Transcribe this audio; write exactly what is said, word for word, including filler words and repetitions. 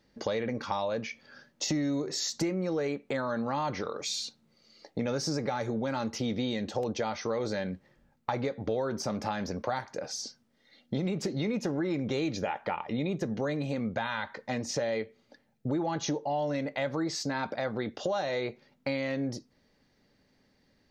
played it in college, to stimulate Aaron Rodgers. You know, this is a guy who went on T V and told Josh Rosen, I get bored sometimes in practice. You need to, you need to re-engage that guy. You need to bring him back and say, we want you all in every snap, every play. And